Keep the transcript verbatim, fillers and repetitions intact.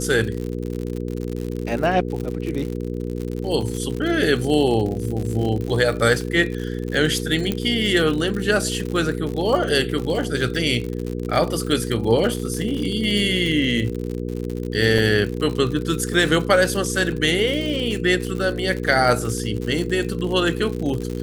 série? É na Apple, Apple T V. Pô, super, eu vou, vou, vou correr atrás, porque é um streaming que eu lembro de assistir coisa que eu, go que eu gosto, né? Já tem altas coisas que eu gosto, assim, e... É, pelo que tu descreveu, parece uma série bem dentro da minha casa, assim, bem dentro do rolê que eu curto.